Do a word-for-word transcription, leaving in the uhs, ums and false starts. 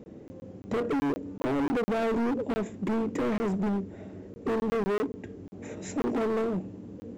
The, all the value of data has been in the worked for some time now.